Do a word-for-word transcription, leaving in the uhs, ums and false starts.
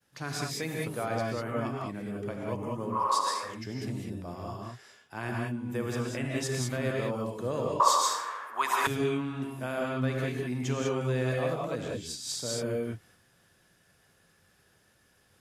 classic thing for guys growing up. You know, they were playing rock and roll on stage, drinking in the bar, and there was an endless conveyor belt of girls with whom um, they could enjoy all their other pleasures. So